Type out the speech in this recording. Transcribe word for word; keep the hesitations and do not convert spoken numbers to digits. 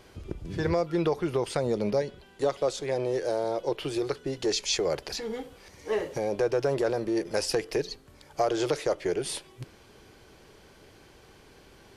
Firma bin dokuz yüz doksan yılında yaklaşık yani e, otuz yıllık bir geçmişi vardır. Hı hı. Evet. E, dededen gelen bir meslektir. Arıcılık yapıyoruz.